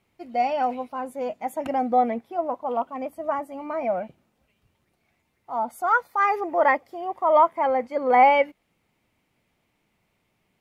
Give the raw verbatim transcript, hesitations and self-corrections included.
A ideia, eu vou fazer essa grandona aqui, eu vou colocar nesse vasinho maior. Ó, só faz um buraquinho, coloca ela de leve.